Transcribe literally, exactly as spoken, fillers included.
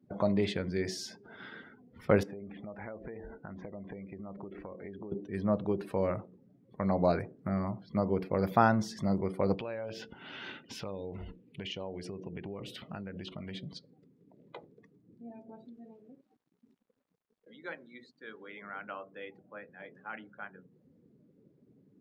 conditions is first thing not healthy, and second thing is not good for is good is not good for for nobody. No, it's not good for the fans. It's not good for the players. So the show is a little bit worse under these conditions. Yeah, questions in English? Have you gotten used to waiting around all day to play at night? How do you kind of